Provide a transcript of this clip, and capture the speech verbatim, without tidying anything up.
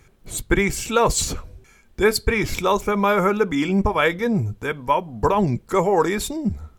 Sprislas. Det sprislas ved meg å holde bilen på veggen. Det var blanke hålisen.